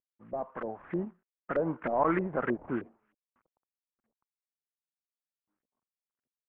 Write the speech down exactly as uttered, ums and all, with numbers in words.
Va prou fi, pren-te oli de ripley.